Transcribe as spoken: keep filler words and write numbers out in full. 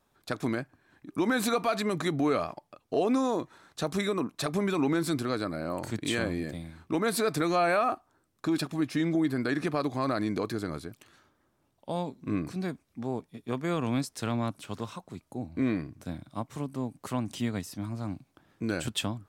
작품에. 로맨스가 빠지면 그게 뭐야? 어느 작품이건 작품이든 로맨스는 들어가잖아요. 그렇죠. 예, 예. 네. 로맨스가 들어가야 그 작품의 주인공이 된다. 이렇게 봐도 과언은 아닌데 어떻게 생각하세요? 어, 음. 근데 뭐 여배우 로맨스 드라마 저도 하고 있고, 음. 네 앞으로도 그런 기회가 있으면 항상 네. 좋죠.